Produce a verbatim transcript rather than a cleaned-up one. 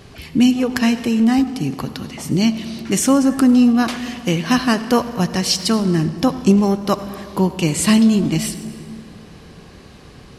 名義を変えていないということですね。で相続人は、えー、母と私長男と妹合計さんにんです。